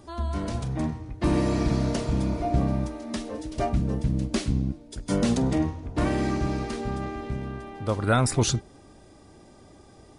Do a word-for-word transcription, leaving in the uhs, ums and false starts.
Dobar dan, slušate